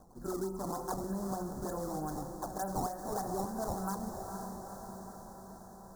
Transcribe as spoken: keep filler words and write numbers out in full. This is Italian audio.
producono almeno un feromone, attraverso la ghiandola